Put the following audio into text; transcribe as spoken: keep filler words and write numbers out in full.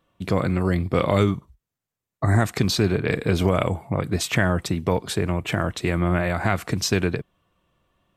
he got in the ring, but I I have considered it as well, like this charity boxing or charity M M A. I have considered it.